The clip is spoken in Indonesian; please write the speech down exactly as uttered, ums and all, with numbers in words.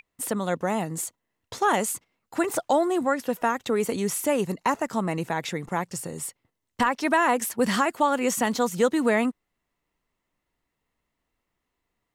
similar brands. Plus, Quince only works with factories that use safe and ethical manufacturing practices. Pack your bags with high-quality essentials you'll be wearing